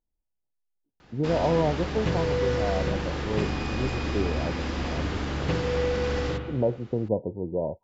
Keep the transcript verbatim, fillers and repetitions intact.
You know, oh, I guess they probably had like a, wait, let me just see. I, I'm just making things up as we go.